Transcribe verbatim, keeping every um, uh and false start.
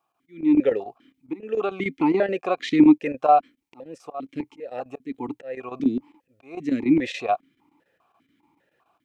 ಯೂನಿಯನ್ಗಳು ಬೆಂಗಳೂರಲ್ಲಿ ಪ್ರಯಾಣಿಕರ ಕ್ಷೇಮಕ್ಕಿಂತ ತಮ್ಮ ಸ್ವಾರ್ಥಕ್ಕೆ ಆದ್ಯತೆ ಕೊಡ್ತಾ ಇರೋದು ಬೇಜಾರಿನ ವಿಷಯ.